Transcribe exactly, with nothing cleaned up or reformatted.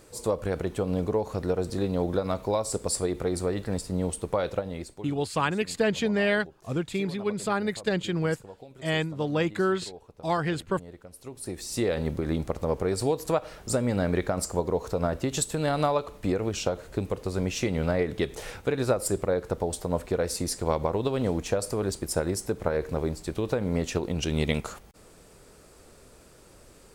Приобретенный грохот для разделения угля на классы по своей производительности не уступает ранее использованию. He will sign an extension there. Other teams he wouldn't sign an extension with, and the Lakers are his preferred. Реконструкции все они были импортного производства. Замена американского грохота на отечественный аналог – первый шаг к импортозамещению на Эльге. В реализации проекта по установке российского оборудования участвовали специалисты проектного института Mitchell Engineering.